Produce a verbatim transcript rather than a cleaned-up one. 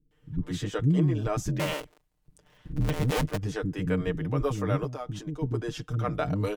විශේෂඥයින් ඉල්ලා සිටියි. මෙහි ප්‍රතිශක්තිකරණය පිළිබඳ ඔස්ට්‍රේලියානු තාක්ෂණික උපදේශක කණ්ඩායම